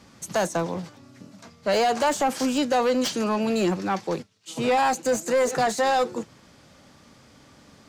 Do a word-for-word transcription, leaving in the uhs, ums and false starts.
Stați acolo. Dar i-a dat și a fugit, dar a venit în România înapoi. Și astăzi trăiesc așa,